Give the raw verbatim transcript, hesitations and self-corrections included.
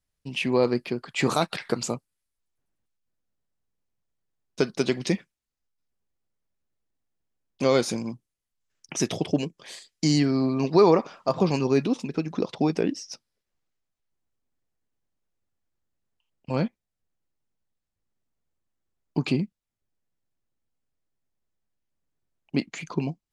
tu vois, avec, euh, que tu racles comme ça. T'as, t'as déjà goûté? Ah ouais, c'est c'est trop trop bon. Et euh, donc ouais, voilà. Après, j'en aurais d'autres, mais toi, du coup, t'as retrouvé ta liste? Ouais, ok. Mais puis comment?